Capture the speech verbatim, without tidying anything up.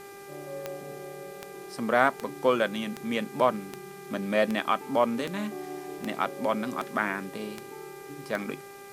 สำหรับบกลและนี่เมียนบอลมันแมนเนี่ยอัดบอลได้นะเนี่ยอัดบอลนั่งอัดบานเด้จังดุ